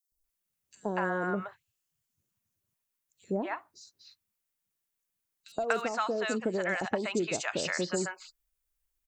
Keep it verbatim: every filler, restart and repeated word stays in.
Um, um yeah. yeah. Oh, it's, oh, it's also, also considered a thank you gesture. gesture. So since